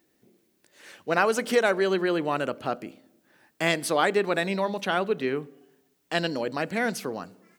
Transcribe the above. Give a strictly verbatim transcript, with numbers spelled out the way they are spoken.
When I was a kid, I really, really wanted a puppy. And so I did what any normal child would do and annoyed my parents for one.